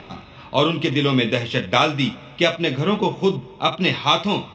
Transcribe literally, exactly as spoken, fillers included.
और उनके दिलों में दहशत डाल दी कि अपने घरों को खुद अपने हाथों